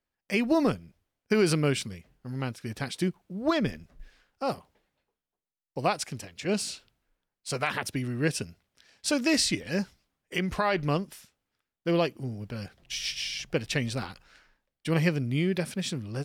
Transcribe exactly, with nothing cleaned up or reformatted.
A woman who is emotionally and romantically attached to women. Oh, well, that's contentious. So that had to be rewritten. So this year, in Pride Month, they were like, oh, we better, shh, better change that. Do you want to hear the new definition of